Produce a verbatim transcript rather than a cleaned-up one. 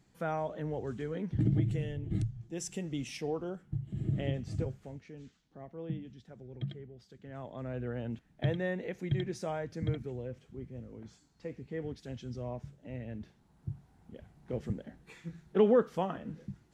foul in what we're doing. We can, this can be shorter and still function properly. You just have a little cable sticking out on either end. And then if we do decide to move the lift, we can always take the cable extensions off and yeah, go from there. It'll work fine.